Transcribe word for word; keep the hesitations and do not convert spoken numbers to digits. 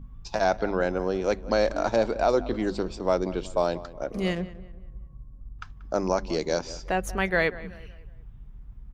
happen randomly. Like my, I have other computers are surviving just fine. I don't yeah. know. Unlucky, I guess. That's my gripe.